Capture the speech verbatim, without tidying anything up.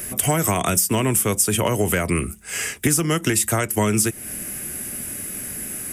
teurer als neunundvierzig Euro werden. Diese Möglichkeit wollen sie